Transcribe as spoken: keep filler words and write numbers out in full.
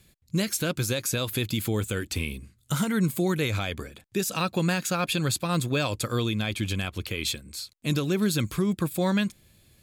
Next up is X L fifty-four thirteen, a one hundred four day hybrid. This Aquamax option responds well to early nitrogen applications and delivers improved performance